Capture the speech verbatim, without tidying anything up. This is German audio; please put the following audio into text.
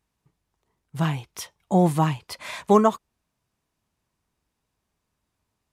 Weit, oh weit, wo noch